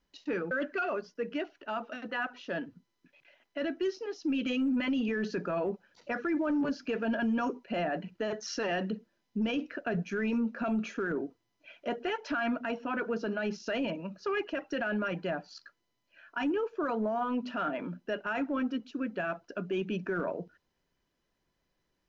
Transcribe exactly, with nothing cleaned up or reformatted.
two. Here it goes, the gift of adaption. At a business meeting many years ago, everyone was given a notepad that said, "Make a dream come true." At that time, I thought it was a nice saying, so I kept it on my desk. I knew for a long time that I wanted to adopt a baby girl.